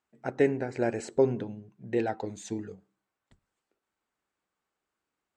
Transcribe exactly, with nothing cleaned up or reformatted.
Atendas la respondon de la konsulo.